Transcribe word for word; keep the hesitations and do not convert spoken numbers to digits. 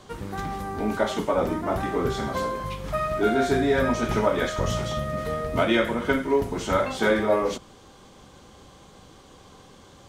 Un caso paradigmático de ese más allá. Desde ese día hemos hecho varias cosas. María, por ejemplo, pues ha, se ha ido a los